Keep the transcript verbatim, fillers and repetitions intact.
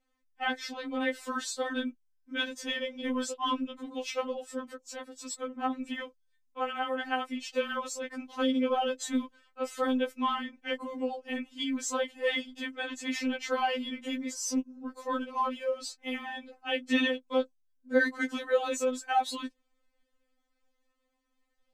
Actually, when I first started meditating, it was on the Google Shuttle from San Francisco to Mountain View. About an hour and a half each day. I was like complaining about it to a friend of mine at Google, and he was like, hey, give meditation a try. He gave me some recorded audios, and I did it, but very quickly realized I was absolutely